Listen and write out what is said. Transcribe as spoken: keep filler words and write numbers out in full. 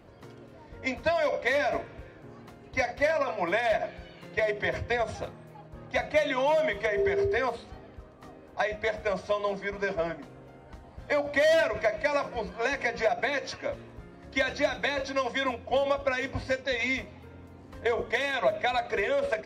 Então eu quero que aquela mulher que é hipertensa, que aquele homem que é hipertenso, a hipertensão não vira o derrame. Eu quero que aquela mulher que é diabética, que a diabetes não vira um coma para ir para o C T I. Eu quero aquela criança que